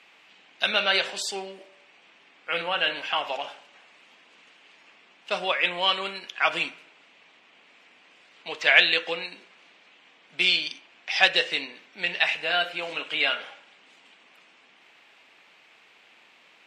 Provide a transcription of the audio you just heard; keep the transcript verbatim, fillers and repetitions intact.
أما ما يخص عنوان المحاضرة فهو عنوان عظيم متعلق بحدث من أحداث يوم القيامة،